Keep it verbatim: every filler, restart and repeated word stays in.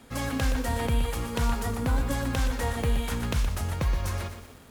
Мандарин, много-много мандарин.